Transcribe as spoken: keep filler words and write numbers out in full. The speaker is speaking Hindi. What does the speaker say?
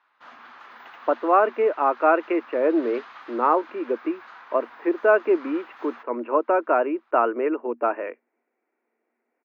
पतवार के आकार के चयन में नाव की गति और स्थिरता के बीच कुछ समझौताकारी तालमेल होता है।